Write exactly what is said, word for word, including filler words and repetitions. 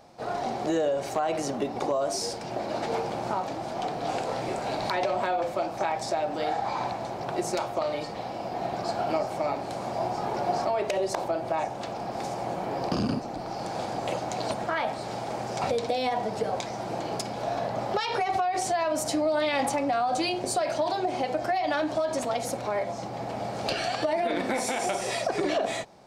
The flag is a big plus. Huh. I don't have a fun fact, sadly. It's not funny. It's not fun. Oh wait, that is a fun fact. Hi. Did they have the joke? My grandfather said I was too reliant on technology, so I called him a hypocrite and unplugged his life support.